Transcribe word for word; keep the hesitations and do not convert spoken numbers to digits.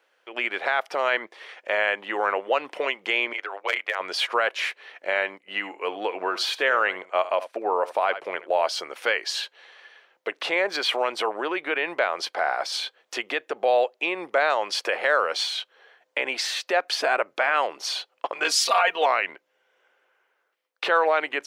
lead at halftime, and you were in a one-point game either way down the stretch, and you were staring a, a four or a five-point loss in the face. But Kansas runs a really good inbounds pass to get the ball inbounds to Harris, and he steps out of bounds on this sideline. Carolina gets